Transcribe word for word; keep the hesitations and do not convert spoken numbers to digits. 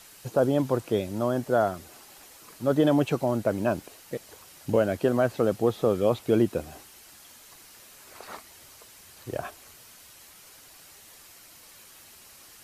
está bien porque no entra, no tiene mucho contaminante. Bueno, aquí el maestro le puso dos piolitas. Ya.